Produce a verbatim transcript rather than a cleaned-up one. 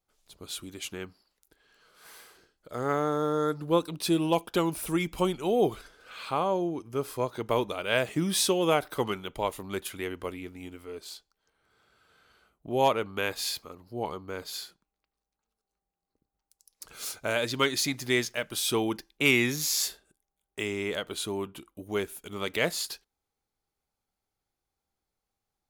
It's my Swedish name. And welcome to Lockdown three point oh. How the fuck about that, eh? Who saw that coming apart from literally everybody in the universe? What a mess, man. What a mess. Uh, as you might have seen, today's episode is a episode with another guest.